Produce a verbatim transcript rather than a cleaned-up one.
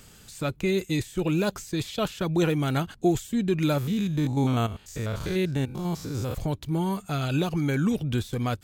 Sake est sur l'axe Chacha-Bouéremana, au sud de la ville de Goma. C'est après d'intenses affrontements à l'arme lourde ce matin.